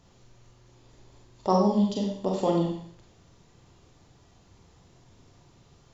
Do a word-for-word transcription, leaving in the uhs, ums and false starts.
паломники в афоне